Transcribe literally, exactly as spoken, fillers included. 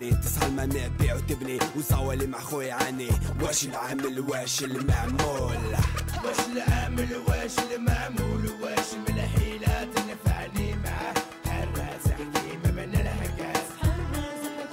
تسعى المنابع وتبني وصوالي مع خويا عاني. واش العامل واش المعمول، واش العامل واش المعمول، واش من الحيلات نفعني معاه حراس حكيم من الحكاس.